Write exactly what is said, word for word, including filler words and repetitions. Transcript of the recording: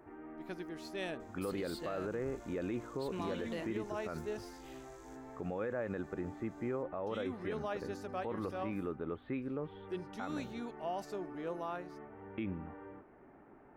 Gloria al Padre, y al Hijo, y al Espíritu Santo, como era en el principio, ahora y siempre, por los siglos de los siglos. Amén. Himno.